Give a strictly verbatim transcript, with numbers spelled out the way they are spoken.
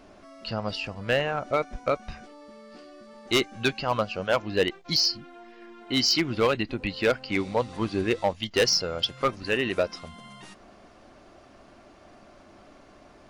Karma sur mer, hop, hop. Et de Karma sur mer, vous allez ici. Et ici, vous aurez des topiqueurs qui augmentent vos E V en vitesse à chaque fois que vous allez les battre.